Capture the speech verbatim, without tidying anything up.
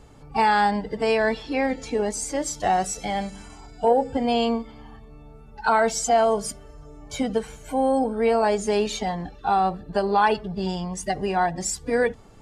and they are here to assist us in opening ourselves to the full realization of the light beings that we are, the spirit